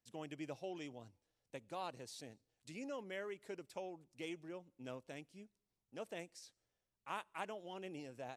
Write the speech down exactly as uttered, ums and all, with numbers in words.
is going to be the Holy One that God has sent. Do you know Mary could have told Gabriel, no, thank you. No, thanks. I, I don't want any of that.